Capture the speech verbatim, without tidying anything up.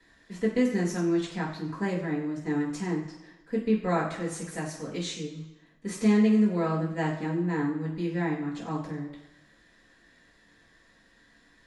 If the business on which Captain Clavering was now intent could be brought to a successful issue, the standing in the world of that young man would be very much altered.